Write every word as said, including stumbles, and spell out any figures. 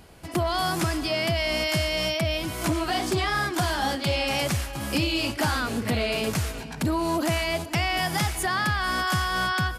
Pomădeni, uveșneam vădret I concret, duhet edhe ca